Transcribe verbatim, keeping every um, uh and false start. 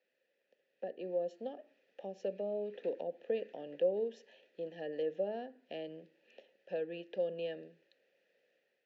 but it was not possible to operate on those in her liver and peritoneum.